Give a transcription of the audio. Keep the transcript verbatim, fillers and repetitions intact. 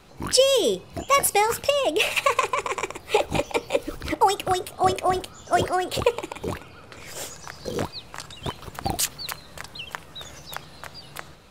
Gee, that smells pig. Oink, oink, oink, oink, oink, oink.